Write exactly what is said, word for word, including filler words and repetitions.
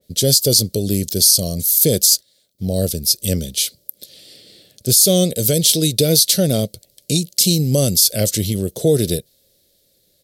just doesn't believe this song fits Marvin's image. The song eventually does turn up eighteen months after he recorded it.